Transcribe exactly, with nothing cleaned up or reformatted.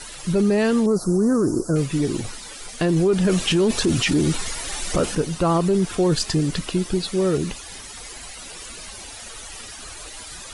The man was weary of you, and would have jilted you, but that Dobbin forced him to keep his word.